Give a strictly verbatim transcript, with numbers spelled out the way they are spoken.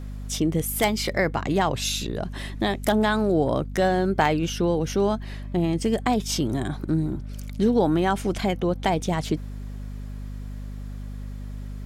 琴的三十二把钥匙啊。那刚刚我跟白瑜说，我说，嗯，这个爱情啊，嗯，如果我们要付太多代价去